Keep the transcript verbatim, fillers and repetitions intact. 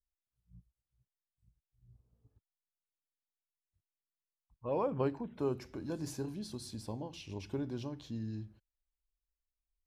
Ah ouais, bah écoute, euh, tu peux... il y a des services aussi, ça marche. Genre, je connais des gens qui,